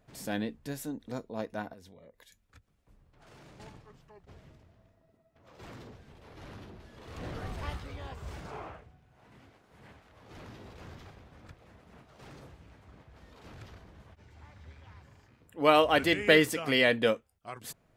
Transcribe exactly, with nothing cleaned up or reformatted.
And it doesn't look like that has worked. Well, I did basically end up